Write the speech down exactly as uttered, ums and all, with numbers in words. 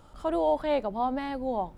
เขาดูโอเคกับพ่อแม่กูหรอ